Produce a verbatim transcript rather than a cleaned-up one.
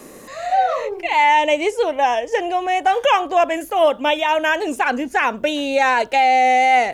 แกในที่สุดอ่ะฉันก็ไม่ต้องครองตัวเป็นโสดมายาวนานถึงสามสิบสามปีอ่ะแก